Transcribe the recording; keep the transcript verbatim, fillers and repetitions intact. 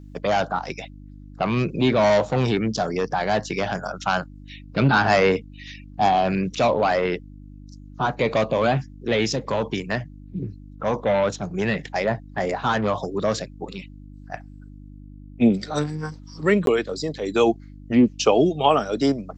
係比較大嘅。咁呢個風險就要大家自己衡量翻。咁但係誒、嗯、作為法嘅角度咧，利息嗰邊咧嗰、嗰個層面嚟睇咧，係慳咗好多成本嘅。係嗯，uh, Ringo 你頭先提到越早可能有啲唔